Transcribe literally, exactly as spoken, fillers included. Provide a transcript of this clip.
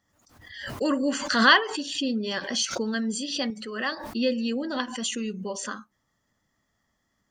Ur wufqeɣ ara tikti-nni acku am zik am tura yal yiwen ɣef wacu yebbuṣa.